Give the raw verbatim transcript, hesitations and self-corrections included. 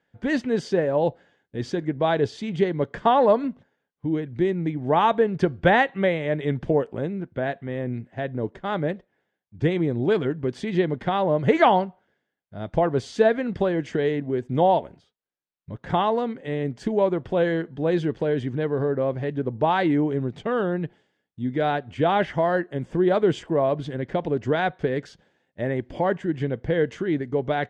business sale. They said goodbye to C J McCollum, who had been the Robin to Batman in Portland. Batman had no comment. Damian Lillard, but C J McCollum, he gone. Uh, part of a seven-player trade with Nolans. McCollum and two other player Blazer players you've never heard of head to the Bayou. In return, you got Josh Hart and three other scrubs and a couple of draft picks and a partridge in a pear tree that go back